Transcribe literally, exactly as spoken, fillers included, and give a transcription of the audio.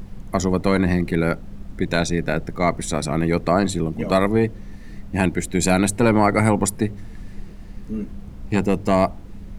asuva toinen henkilö pitää siitä, että kaapissa olisi aina jotain silloin, kun Joo. tarvii. Ja hän pystyy säännöstelemään aika helposti. Mm. Ja tota,